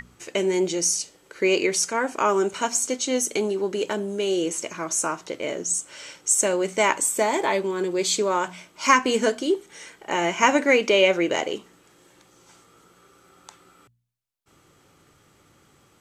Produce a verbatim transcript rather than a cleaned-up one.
And then just create your scarf all in puff stitches, and you will be amazed at how soft it is. So with that said, I want to wish you all happy hooking. Uh, have a great day, everybody.